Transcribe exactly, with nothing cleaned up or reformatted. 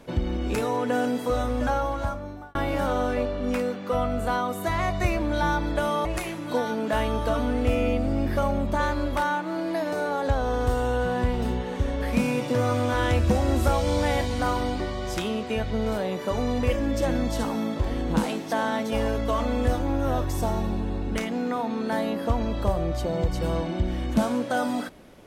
Yêu đơn phương đau lắm ai ơi, như con dao sẽ tìm làm đôi, cũng đành câm nín không than vãn nửa lời. Khi thương ai cũng giống hết lòng, chỉ tiếc người không biết trân trọng. Hai ta như con nước ngược dòng, đến hôm nay không còn chờ chồng thâm tâm.